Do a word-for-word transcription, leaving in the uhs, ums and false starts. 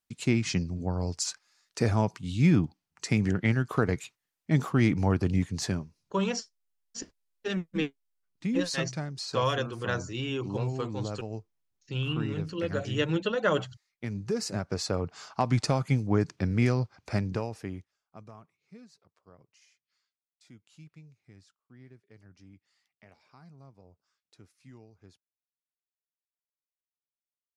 education worlds to help you tame your inner critic and create more than you consume. Conheça Do you sometimes história do Brasil, como foi construído. Sim, muito legal. E é muito legal. In this episode, I'll be talking with Emil Pandolfi about his approach to keeping his creative energy at a high level to fuel his